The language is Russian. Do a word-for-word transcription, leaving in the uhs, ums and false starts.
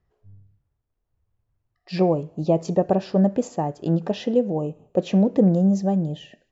Джой, я тебя прошу написать, и не кошелевой. Почему ты мне не звонишь?